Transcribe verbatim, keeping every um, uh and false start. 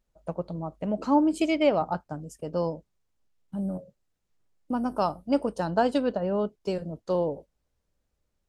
たこともあって、もう顔見知りではあったんですけど、あの、まあなんか、猫ちゃん大丈夫だよっていうのと、